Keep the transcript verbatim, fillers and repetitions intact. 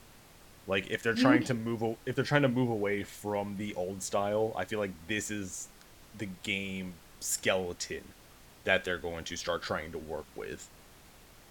Like if they're trying to move, if they're trying to move away from the old style, I feel like this is the game skeleton that they're going to start trying to work with.